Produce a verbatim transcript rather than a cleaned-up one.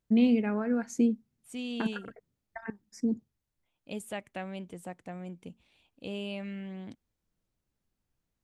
negra o algo así. Sí, Ah, sí. exactamente, exactamente. Em,